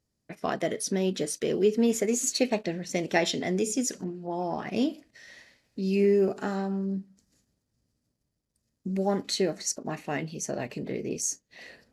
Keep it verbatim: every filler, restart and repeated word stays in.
Verify that it's me, just bear with me. So this is two-factor authentication, and this is why you um, want to, I've just got my phone here so that I can do this.